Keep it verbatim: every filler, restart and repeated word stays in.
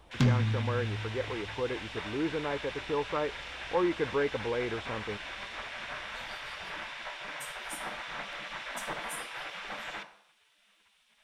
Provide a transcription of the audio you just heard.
down somewhere and you forget where you put it, you could lose a knife at the kill site, or you could break a blade or something.